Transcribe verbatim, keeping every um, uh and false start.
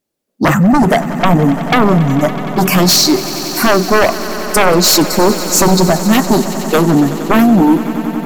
仰慕的二零二二年的一开始，透过作为使徒先知的拉比给我们关于